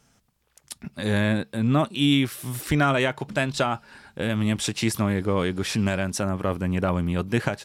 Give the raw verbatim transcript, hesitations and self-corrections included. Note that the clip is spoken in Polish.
No i w finale Jakub Tęcza mnie przycisnął, jego, jego silne ręce naprawdę nie dały mi oddychać.